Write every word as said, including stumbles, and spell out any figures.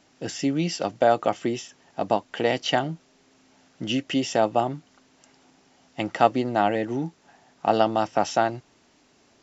a series of biographies about Claire Chiang G P Selvam and Kavignareru Amallathasan